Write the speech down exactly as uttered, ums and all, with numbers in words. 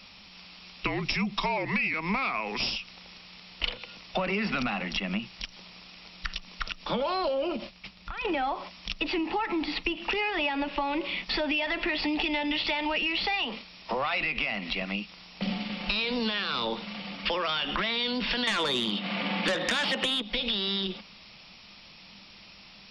Don't you call me a mouse. What is the matter, Jimmy? Hello? I know. It's important to speak clearly on the phone so the other person can understand what you're saying. Right again, Jimmy. And now, for our grand finale, the Gossipy Piggy.